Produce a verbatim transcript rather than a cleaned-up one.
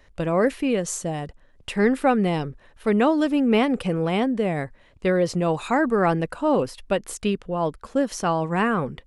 But Orpheus said, "Turn from them, for no living man can land there. There is no harbor on the coast, but steep-walled cliffs all round."